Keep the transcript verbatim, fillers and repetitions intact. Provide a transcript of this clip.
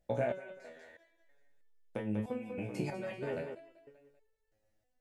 โอเคเป็นคนที่ทำงานด้วย